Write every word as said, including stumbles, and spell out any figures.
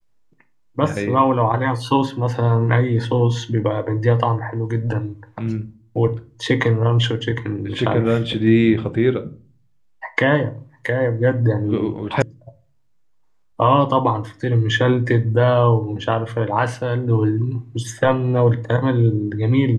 دي بس بقى، حقيقة. ولو عليها الصوص مثلا أي صوص بيبقى بيديها طعم حلو جدا. مم. وتشيكن رانش وتشيكن مش التشيكن عارف. رانش دي خطيرة. حكاية حكاية بجد يعني. و- وتحب. اه طبعا فطير المشلتت ده ومش عارف العسل وال- والسمنة والكلام الجميل